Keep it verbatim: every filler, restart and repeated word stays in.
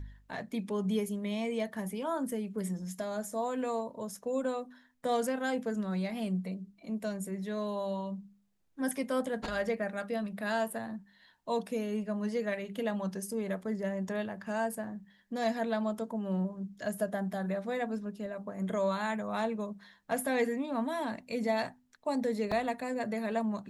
a tipo diez y media, casi once, y pues eso estaba solo, oscuro, todo cerrado y pues no había gente. Entonces yo más que todo trataba de llegar rápido a mi casa o que digamos llegar y que la moto estuviera pues ya dentro de la casa, no dejar la moto como hasta tan tarde afuera pues porque la pueden robar o algo. Hasta a veces mi mamá, ella cuando llega de la casa deja la, mo-